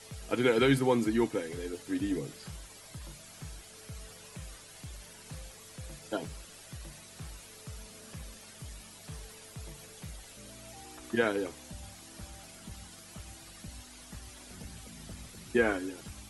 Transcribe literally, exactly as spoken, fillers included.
I don't know, are those the ones that you're playing? Are they the three D ones? Yeah. Yeah, yeah. Yeah, yeah.